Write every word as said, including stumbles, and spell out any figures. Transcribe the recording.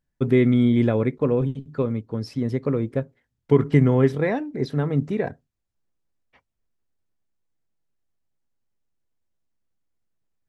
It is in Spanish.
de mi labor ecológica, o de mi conciencia ecológica, porque no es real, es una mentira.